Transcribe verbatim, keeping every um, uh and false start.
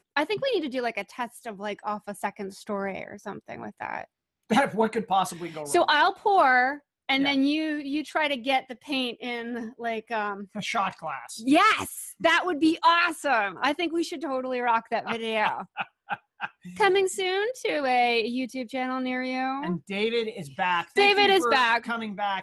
I think we need to do like a test of like off a second story or something with that. That what could possibly go wrong? So I'll pour, and yeah. then you you try to get the paint in like um a shot glass. Yes, that would be awesome. I think we should totally rock that video. Coming soon to a YouTube channel near you. And David is back. Thank David is back. Coming back.